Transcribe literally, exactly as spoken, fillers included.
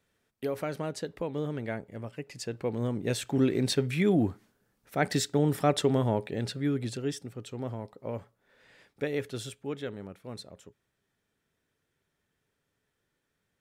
Jeg var faktisk meget tæt på at møde ham en gang. Jeg var rigtig tæt på at møde ham. Jeg skulle interviewe faktisk nogen fra Tomahawk. Jeg interviewede guitaristen fra Tomahawk, og bagefter så spurgte jeg, om jeg måtte få hans auto.